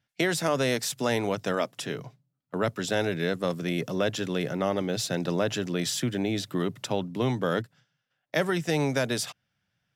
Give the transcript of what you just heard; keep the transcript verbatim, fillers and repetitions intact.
Here's how they explain what they're up to. A representative of the allegedly anonymous and allegedly Sudanese group told Bloomberg, "Everything that is